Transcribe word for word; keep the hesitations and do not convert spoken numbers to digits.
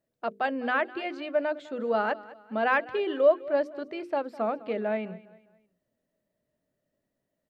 अपन नाट्य जीवनक शुरुआत मराठी लोक प्रस्तुति सबसँ केलनि।